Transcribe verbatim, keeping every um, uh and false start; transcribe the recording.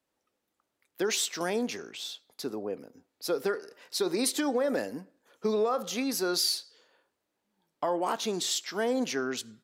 They're strangers to the women. So, so these two women who love Jesus are watching strangers